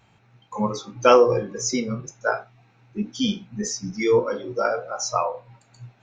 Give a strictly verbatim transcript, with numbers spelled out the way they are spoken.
Como resultado, el vecino que está de Qi decidió ayudar a Zhao.